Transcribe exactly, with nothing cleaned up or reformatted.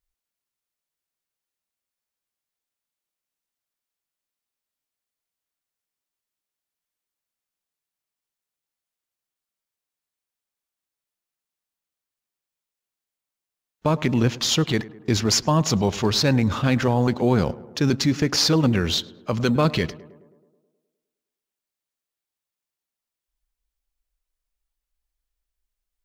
Bucket lift circuit is responsible for sending hydraulic oil to the two fixed cylinders of the bucket.